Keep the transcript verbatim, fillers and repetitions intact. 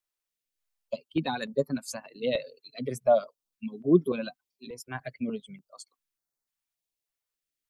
تاكيد على الداتا نفسها اللي هي الادرس ده موجود ولا لا، اللي اسمها اكنولجمنت اصلا.